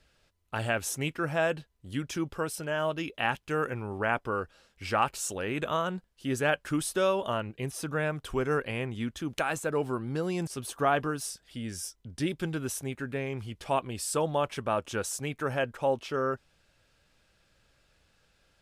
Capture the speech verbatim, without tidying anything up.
I have sneakerhead, YouTube personality, actor, and rapper Jacques Slade on. He is at Cousteau on Instagram, Twitter, and YouTube. Guy's got over a million subscribers. He's deep into the sneaker game. He taught me so much about just sneakerhead culture.